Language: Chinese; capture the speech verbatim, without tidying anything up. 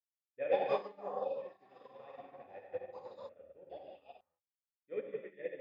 两人结婚后，认识的华裔带来了不错的很多变化，尤其是